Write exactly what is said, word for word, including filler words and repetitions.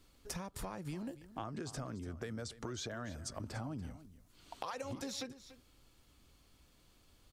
Top five unit? I'm just telling you, they missed Bruce Arians. I'm telling you. I don't disagree.